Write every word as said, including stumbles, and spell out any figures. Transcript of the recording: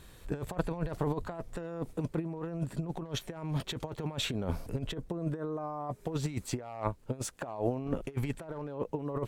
Foarte mult ne-a provocat, în primul rând, nu cunoșteam ce poate o mașină. Începând de la poziția în scaun, evitarea unor, unor